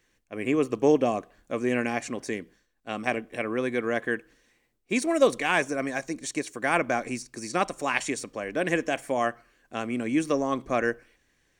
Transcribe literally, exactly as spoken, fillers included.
I mean, he was the bulldog of the international team. Um, had a had a really good record. He's one of those guys that, I mean, I think just gets forgot about. He's because he's not the flashiest of players. Doesn't hit it that far. Um, you know, use the long putter.